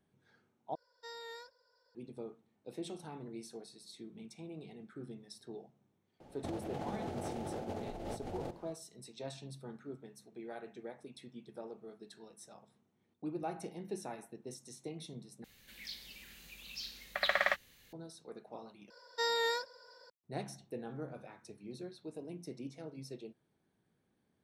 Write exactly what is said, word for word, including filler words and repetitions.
Also, we devote official time and resources to maintaining and improving this tool. For tools that aren't in Steam supported, support requests and suggestions for improvements will be routed directly to the developer of the tool itself. We would like to emphasize that this distinction does not or the quality. Next, the number of active users with a link to detailed usage.